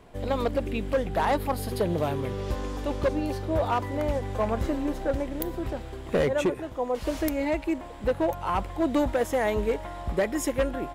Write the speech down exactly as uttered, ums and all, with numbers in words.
है ना, मतलब people die for such environment. तो कभी इसको आपने कमर्शियल यूज करने के लिए सोचा? मेरा मतलब कमर्शियल तो ये है कि देखो आपको दो पैसे आएंगे, दैट इज सेकेंडरी।